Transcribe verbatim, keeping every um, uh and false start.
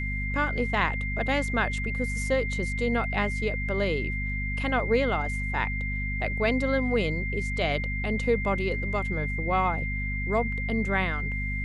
Partly that, but as much because the searchers do not as yet believe, cannot realise the fact, that Gwendolyn Wynne is dead and her body at the bottom of the Wye, robbed and drowned.